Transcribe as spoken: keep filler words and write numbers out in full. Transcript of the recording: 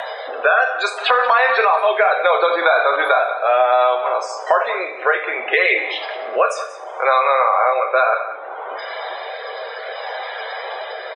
That just turned my engine off. Oh god, no, don't do that, don't do that. Uh, what else? Parking brake engaged. What? No, no, no, I don't want that.